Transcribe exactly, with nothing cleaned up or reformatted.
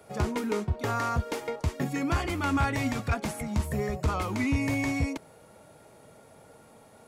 Jangulo, yeah. If you marry my marry, you got to see, say, go we.